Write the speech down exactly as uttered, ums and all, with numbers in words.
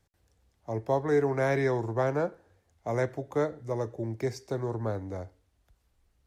El poble era una àrea urbana a l'època de la conquesta normanda.